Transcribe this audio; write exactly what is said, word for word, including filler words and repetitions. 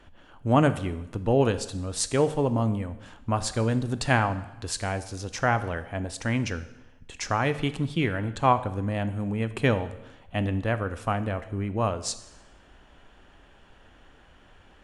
One of you, the boldest and most skillful among you, must go into the town, disguised as a traveler and a stranger, to try if he can hear any talk of the man whom we have killed, and endeavor to find out who he was.